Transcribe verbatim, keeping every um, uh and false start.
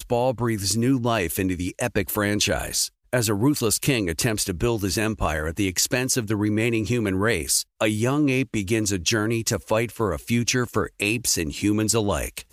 Ball breathes new life into the epic franchise. As a ruthless king attempts to build his empire at the expense of the remaining human race, a young ape begins a journey to fight for a future for apes and humans alike.